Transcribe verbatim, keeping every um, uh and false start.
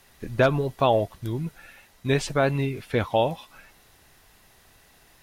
d'amont parenchnum, n'est-ce pas né Férore?